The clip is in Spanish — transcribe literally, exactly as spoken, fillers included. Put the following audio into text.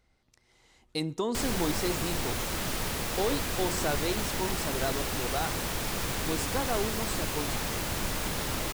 Entonces Moisés dijo: Hoy os habéis consagrado a Jehová, pues cada uno se ha consagrado.